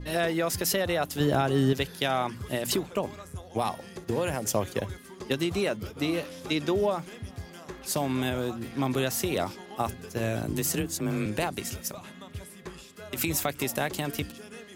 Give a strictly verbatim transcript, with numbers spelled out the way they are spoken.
Eh, jag ska säga det att vi är i vecka eh, fjorton. Wow, då har det hänt saker. Ja, det är det. Det, det är då som eh, man börjar se att eh, det ser ut som en bebis liksom. Det finns faktiskt, där kan jag tipp-